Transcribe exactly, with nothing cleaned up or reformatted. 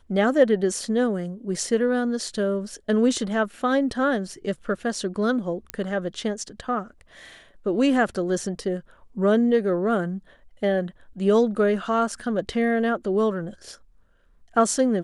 Now that it is snowing, we sit around the stoves, and we should have fine times if Professor Glenholt could have a chance to talk. But we have to listen to Run, Nigger, Run and The Old Gray Hoss Come a-Tearin' Out the Wilderness. I'll sing them